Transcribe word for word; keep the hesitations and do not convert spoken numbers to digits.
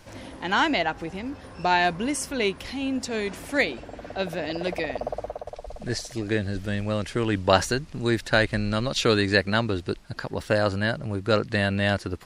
And I met up with him by a blissfully cane-toed free of Vern Lagoon. This lagoon has been well and truly busted. We've taken, I'm not sure the exact numbers, but a couple of thousand out, and we've got it down now to the